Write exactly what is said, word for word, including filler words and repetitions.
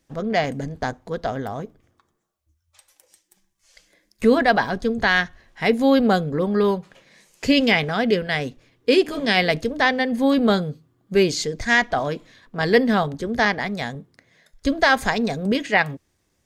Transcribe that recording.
vấn đề bệnh tật của tội lỗi. Chúa đã bảo chúng ta hãy vui mừng luôn luôn. Khi Ngài nói điều này, ý của Ngài là chúng ta nên vui mừng vì sự tha tội mà linh hồn chúng ta đã nhận. Chúng ta phải nhận biết rằng